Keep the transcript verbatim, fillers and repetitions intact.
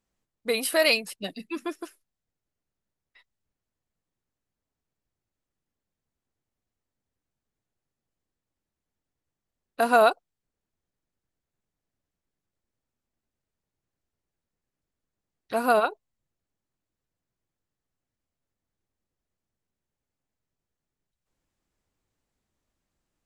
Bem diferente, né? Aham. Aham.